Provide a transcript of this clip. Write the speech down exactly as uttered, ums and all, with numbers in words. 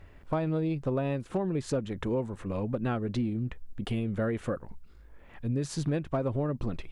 Finally, the lands formerly subject to overflow, but now redeemed, became very fertile. And this is meant by the Horn of Plenty.